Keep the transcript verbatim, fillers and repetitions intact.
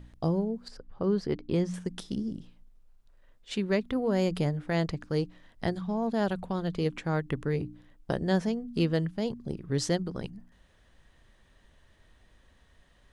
Oh, suppose it is the key. She raked away again frantically and hauled out a quantity of charred debris, but nothing even faintly resembling